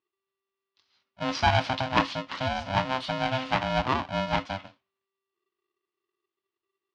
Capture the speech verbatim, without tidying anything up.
Une fois la photographie prise, la voiture arrive à l'endroit où on atterrit.